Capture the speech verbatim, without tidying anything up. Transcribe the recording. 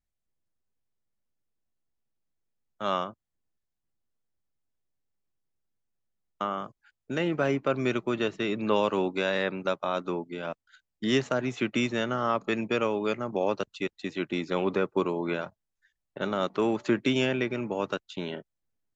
हाँ, हाँ। नहीं भाई, पर मेरे को जैसे इंदौर हो गया, अहमदाबाद हो गया, ये सारी सिटीज है ना, आप इन पे रहोगे ना, बहुत अच्छी अच्छी सिटीज हैं। उदयपुर हो गया, है ना, तो सिटी हैं लेकिन बहुत अच्छी हैं।